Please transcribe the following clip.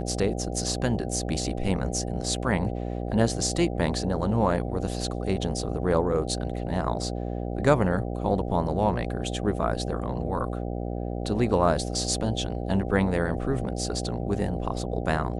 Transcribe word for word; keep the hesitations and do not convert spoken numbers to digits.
States had suspended specie payments in the spring, and as the state banks in Illinois were the fiscal agents of the railroads and canals, the governor called upon the lawmakers to revise their own work, to legalize the suspension, and to bring their improvement system within possible bounds.